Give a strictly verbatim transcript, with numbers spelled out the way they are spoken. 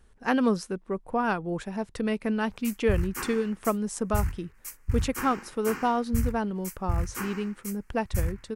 Animals that require water have to make a nightly journey to and from the Sabaki, which accounts for the thousands of animal paths leading from the plateau to